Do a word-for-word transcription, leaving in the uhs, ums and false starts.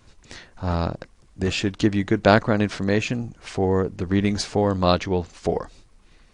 Uh, this should give you good background information for the readings for Module four.